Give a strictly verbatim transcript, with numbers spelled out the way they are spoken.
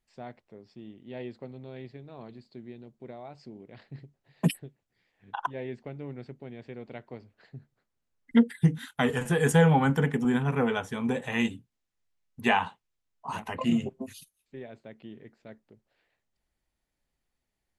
Exacto, sí. Y ahí es cuando uno dice, no, yo estoy viendo pura basura. Y ahí es cuando uno se pone a hacer otra cosa. Ay, ese, ese es el momento en el que tú tienes la revelación de, hey, ya, Ya, hasta aquí. sí, hasta aquí, exacto.